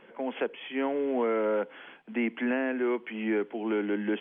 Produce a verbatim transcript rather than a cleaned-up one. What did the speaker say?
Conception euh, des plans là, puis euh, pour le, le, le